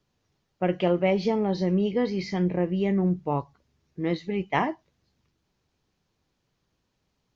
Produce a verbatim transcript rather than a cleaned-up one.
Perquè el vegen les amigues i s'enrabien un poc, no és veritat?